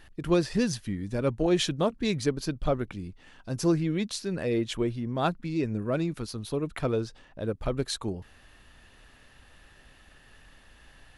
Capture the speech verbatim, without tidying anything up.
It was his view that a boy should not be exhibited publicly until he reached an age where he might be in the running for some sort of colours at a public school.